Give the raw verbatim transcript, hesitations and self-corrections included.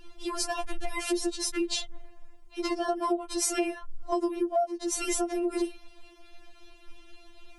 He was not prepared for such a speech. He did not know what to say, although he wanted to say something witty.